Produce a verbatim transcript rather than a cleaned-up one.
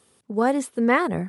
What is the matter?